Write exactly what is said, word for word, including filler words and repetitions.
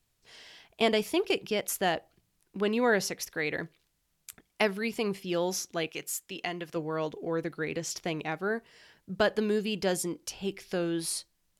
And I think it gets that when you are a sixth grader, everything feels like it's the end of the world or the greatest thing ever, but the movie doesn't take those